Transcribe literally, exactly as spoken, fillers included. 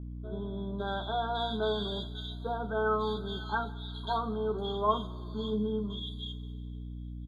الذين آمنوا اتبعوا الحق من ربهم